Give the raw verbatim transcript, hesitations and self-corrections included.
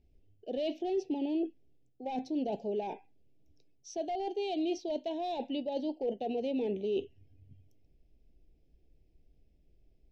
Reference म्हणून वाचून दाखवला। सदावर्ते यांनी स्वतः आपली बाजू कोर्टामध्ये मांडली।